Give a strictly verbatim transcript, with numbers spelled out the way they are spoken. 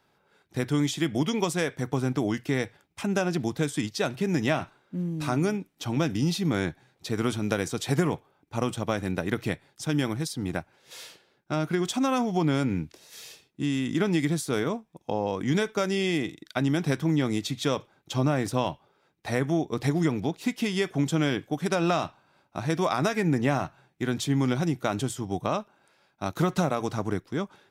대통령실이 모든 것에 백 퍼센트 옳게 판단하지 못할 수 있지 않겠느냐. 음. 당은 정말 민심을 제대로 전달해서 제대로 바로 잡아야 된다. 이렇게 설명을 했습니다. 아, 그리고 천하람 후보는 이, 이런 얘기를 했어요. 어, 윤핵관이 아니면 대통령이 직접 전화해서 대부, 대구 경북 케이케이의 공천을 꼭 해달라 해도 안 하겠느냐 이런 질문을 하니까 안철수 후보가 아, 그렇다라고 답을 했고요.